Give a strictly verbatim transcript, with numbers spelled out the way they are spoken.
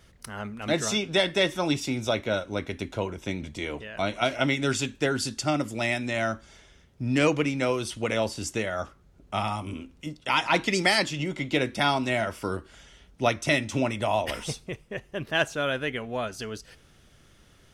I'm, I'm that, see, that definitely seems like a like a Dakota thing to do. Yeah. I, I, I mean, there's a there's a ton of land there. Nobody knows what else is there. Um, I, I can imagine you could get a town there for like ten, twenty dollars. And that's what I think it was. It was